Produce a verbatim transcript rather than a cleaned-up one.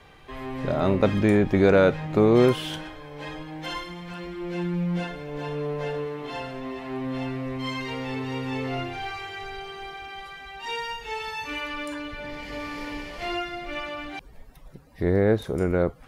Kita angkat di tiga ratus. Oke, sudah dapat.